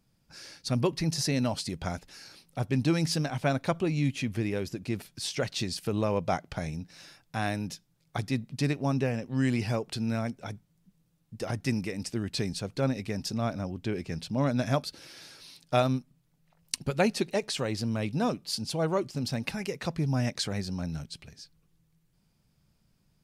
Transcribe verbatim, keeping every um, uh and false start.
So I'm booked in to see an osteopath. I've been doing some, I found a couple of YouTube videos that give stretches for lower back pain. And I did did it one day and it really helped. And I, I, I didn't get into the routine. So I've done it again tonight and I will do it again tomorrow. And that helps. Um, but they took x-rays and made notes. And so I wrote to them saying, can I get a copy of my x-rays and my notes, please?